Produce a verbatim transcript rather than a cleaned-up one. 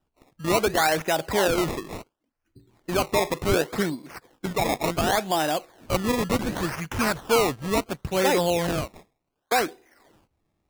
The other guy's got a pair of aces. He's got both a pair of twos. He's got a bad lineup. And the only difference is you can't fold. You have to play right. the whole hand. Right.